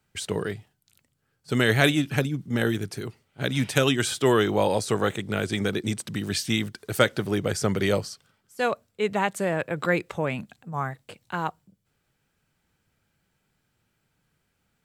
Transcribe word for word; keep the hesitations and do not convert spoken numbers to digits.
story. So, Mary, how do you how do you marry the two? How do you tell your story while also recognizing that it needs to be received effectively by somebody else? So it, that's a, a great point, Mark. Uh,